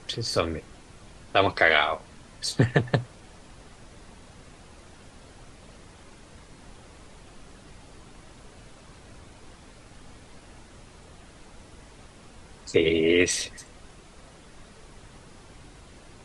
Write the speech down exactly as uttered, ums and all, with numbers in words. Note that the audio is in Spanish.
Sin zombie. Estamos cagados. Sí, sí.